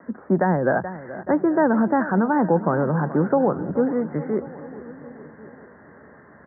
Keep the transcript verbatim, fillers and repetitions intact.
是期待的。但现在的话，在韩的外国朋友的话，比如说我们就是只是